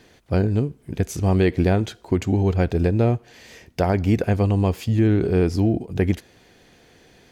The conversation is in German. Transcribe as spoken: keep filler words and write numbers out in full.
Weil, ne, letztes Mal haben wir ja gelernt, Kulturhoheit der Länder, da geht einfach nochmal viel äh, so, da geht